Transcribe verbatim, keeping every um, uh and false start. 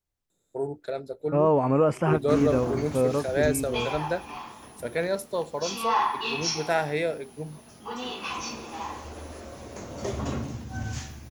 حروب والكلام ده كله، اه، وعملوا اسلحه جديده ويدرب جنود في وطيارات الخباثه جديده. والكلام ده. فكان يا اسطى فرنسا الجنود بتاعها هي الجنود